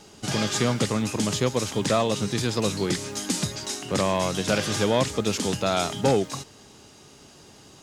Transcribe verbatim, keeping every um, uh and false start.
Connexió amb Catalunya Informació per escoltar les notícies de les vuit. Però des d'ara fins llavors pots escoltar Vogue.